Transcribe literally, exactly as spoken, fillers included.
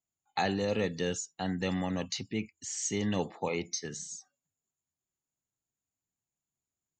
Aleriades and the monotypic Ctenopoetes.